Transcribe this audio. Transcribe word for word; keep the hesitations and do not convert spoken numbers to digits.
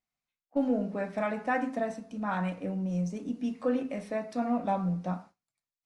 Comunque, fra l'età di tre settimane e un mese i piccoli effettuano la muta.